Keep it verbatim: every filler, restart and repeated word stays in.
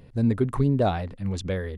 Then the good queen died and was buried.